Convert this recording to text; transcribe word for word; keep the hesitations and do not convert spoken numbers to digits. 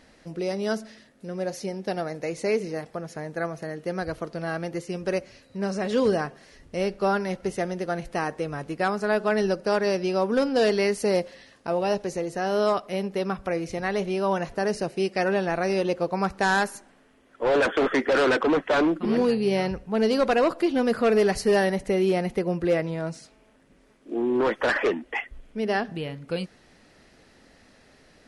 Cumpleaños número ciento noventa y seis, y ya después nos adentramos en el tema que afortunadamente siempre nos ayuda, eh, con especialmente con esta temática. Vamos a hablar con el doctor eh, Diego Blundo, él es eh, abogado especializado en temas previsionales. Diego, buenas tardes. Sofía y Carola en la radio del Eco, ¿cómo estás? Hola Sofía y Carola, ¿cómo están? Muy bien. Bueno, Diego, para vos, ¿qué es lo mejor de la ciudad en este día, en este cumpleaños? Nuestra gente. Mira. Bien, coincido.